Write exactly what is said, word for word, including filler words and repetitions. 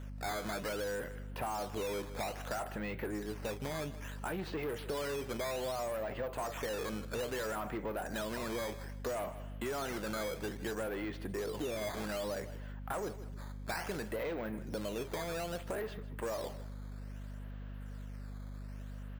I have my brother Todd, who always talks crap to me because he's just like, man, I used to hear stories and blah blah blah, or like he'll talk shit and he'll be around people that know me and like, bro, you don't even know what the, your brother used to do. Yeah. You know, like I would back in the day when the Maloof family owned this place, bro.